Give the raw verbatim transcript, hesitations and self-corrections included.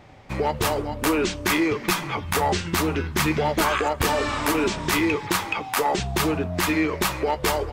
Walk, walk with a deal, I walk with a deal. Walk, walk, walk with a deal, I walk with a deal. Walk, walk.